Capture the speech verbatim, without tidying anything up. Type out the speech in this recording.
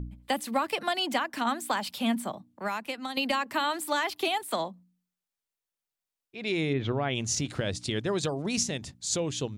That's rocketmoney.com slash cancel. rocketmoney.com slash cancel. It is Ryan Seacrest here. There was a recent social